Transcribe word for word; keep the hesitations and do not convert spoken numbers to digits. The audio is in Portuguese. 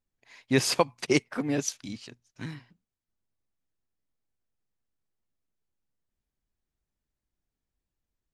E eu só perco minhas fichas.